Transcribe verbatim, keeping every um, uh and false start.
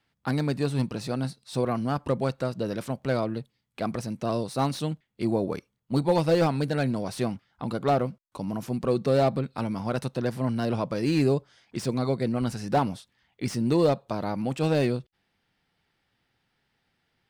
han emitido sus impresiones sobre las nuevas propuestas de teléfonos plegables que han presentado Samsung y Huawei. Muy pocos de ellos admiten la innovación, aunque claro, como no fue un producto de Apple, a lo mejor estos teléfonos nadie los ha pedido y son algo que no necesitamos. Y sin duda, para muchos de ellos,